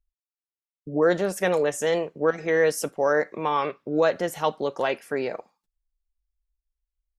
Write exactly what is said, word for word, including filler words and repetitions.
we're just going to listen. We're here as support. Mom, what does help look like for you?